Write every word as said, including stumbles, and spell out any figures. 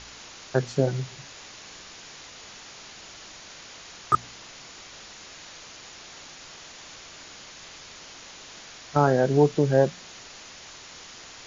अच्छा। हाँ यार वो तो है।